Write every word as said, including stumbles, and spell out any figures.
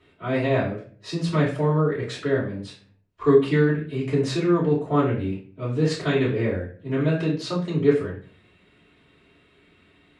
I have, since my former experiments, procured a considerable quantity of this kind of air in a method something different.